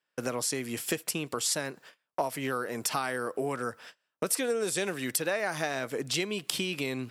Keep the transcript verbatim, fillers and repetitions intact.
that'll save you fifteen percent off your entire order. Let's get into this interview. Today I have Jimmy Keegan